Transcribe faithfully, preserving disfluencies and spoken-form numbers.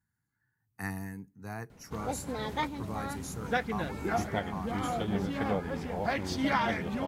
And that trust provides a certain obligation.